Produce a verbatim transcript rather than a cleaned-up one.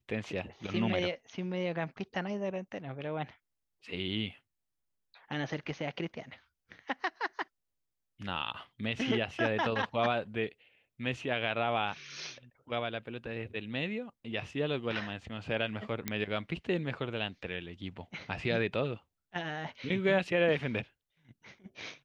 asistencia, los Sin, números. medio, sin mediocampista no hay delantero, pero bueno, Sí, a no ser que seas Cristiano. no, Messi hacía de todo, jugaba de, Messi agarraba, jugaba la pelota desde el medio y hacía los goles más encima, o sea, era el mejor mediocampista y el mejor delantero del equipo, hacía de todo. Ah, Lo único que hacía era defender.